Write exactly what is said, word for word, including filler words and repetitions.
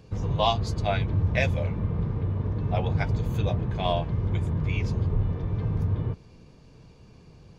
the last time ever I will have to fill up a car with diesel.